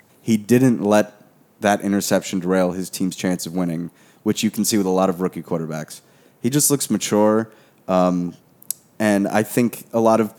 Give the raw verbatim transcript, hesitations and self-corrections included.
he didn't let that interception derail his team's chance of winning, which you can see with a lot of rookie quarterbacks. He just looks mature, um, and I think a lot of